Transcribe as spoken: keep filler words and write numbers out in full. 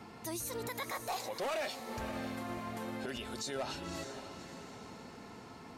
と一緒に戦って。断れ。不義不忠は